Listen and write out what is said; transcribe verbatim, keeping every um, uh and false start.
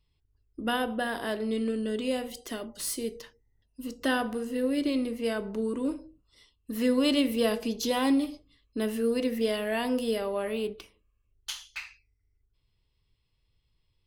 Baba alininunulia vitabu sita. Vitabu viwili ni vya buluu, viwili vya kijani na viwili vya rangi ya waridi.